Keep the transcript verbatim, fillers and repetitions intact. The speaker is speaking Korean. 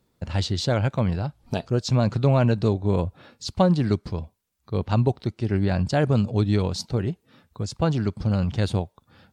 다시 시작을 할 겁니다. 네. 그렇지만 그동안에도 그 스펀지 루프, 그 반복 듣기를 위한 짧은 오디오 스토리, 그 스펀지 루프는 계속